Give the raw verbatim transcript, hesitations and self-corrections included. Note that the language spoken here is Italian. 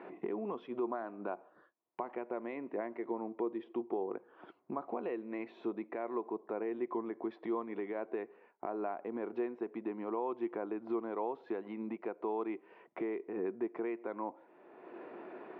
E uno si domanda pacatamente, anche con un po' di stupore, ma qual è il nesso di Carlo Cottarelli con le questioni legate alla emergenza epidemiologica, alle zone rosse, agli indicatori che eh, decretano